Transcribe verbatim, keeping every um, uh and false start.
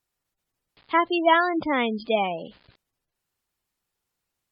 Happy Valentine's Day!